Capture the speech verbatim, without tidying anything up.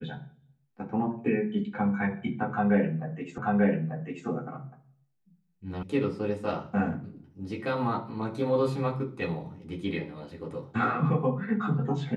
じゃん。だ止まって一旦考え、一旦考えるみたいなできそう、考えるみたいなできそうだかなけど、それさ、ら。うん。時間、ま、巻き戻しまくってもできるよね、同じこと。確か